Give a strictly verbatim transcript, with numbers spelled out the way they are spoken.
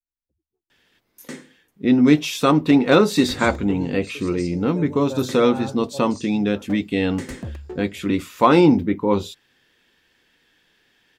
in which something else is happening actually, you know, because the self is not something that we can actually find, because